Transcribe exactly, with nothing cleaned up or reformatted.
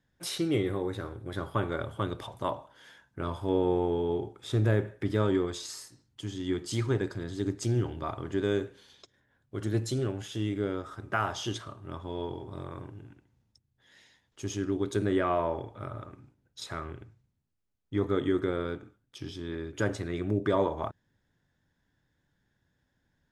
七年以后，我想我想换个换个跑道，然后现在比较有就是有机会的可能是这个金融吧。我觉得我觉得金融是一个很大的市场，然后嗯，就是如果真的要呃想有个有个就是赚钱的一个目标的话。